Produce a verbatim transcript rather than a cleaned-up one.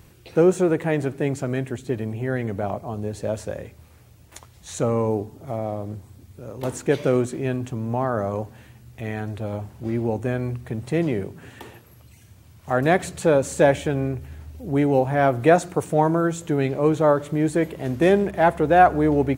Those are the kinds of things I'm interested in hearing about on this essay. So um, uh, let's get those in tomorrow, and uh, we will then continue. Our next uh, session, we will have guest performers doing Ozarks music, and then after that we will be